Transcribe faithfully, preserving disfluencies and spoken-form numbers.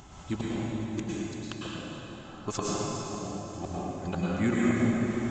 You with a beautiful